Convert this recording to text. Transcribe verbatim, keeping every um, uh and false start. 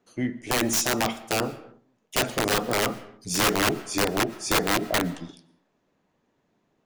Rue Plaine Saint-Martin, quatre-vingt-un, zéro zéro zéro Albi